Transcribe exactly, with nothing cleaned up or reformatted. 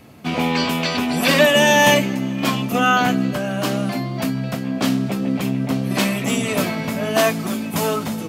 Pala, venía la convolto